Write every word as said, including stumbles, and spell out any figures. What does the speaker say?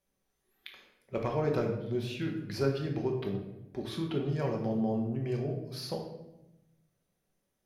La parole est à Monsieur Xavier Breton, pour soutenir l'amendement numéro cent.